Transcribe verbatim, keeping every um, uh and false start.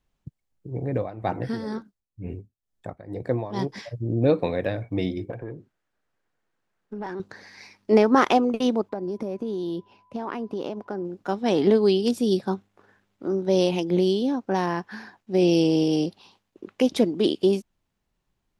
những cái đồ ăn vặt đấy. Ha. Ừ. Hoặc là những cái món Vâng, nước của người ta, mì các thứ. vâng. Nếu mà em đi một tuần như thế thì theo anh thì em cần có phải lưu ý cái gì không? Ừ, về hành lý hoặc là về cái chuẩn bị cái